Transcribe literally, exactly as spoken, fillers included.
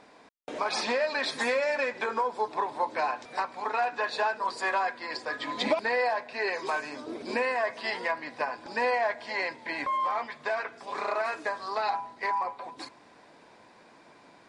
Mas se eles vierem de novo provocar, a porrada já não será aqui esta Juji, nem aqui em Marinho, nem aqui em Amitan, nem aqui em Piro. Vamos dar porrada lá em Maputo.